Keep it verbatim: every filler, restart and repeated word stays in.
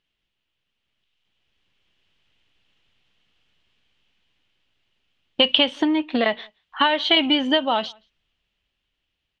Ya kesinlikle her şey bizde baş